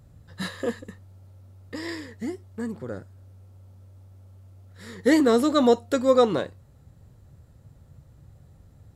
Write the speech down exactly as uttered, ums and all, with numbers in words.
え、何これ。え、謎が全く分かんない。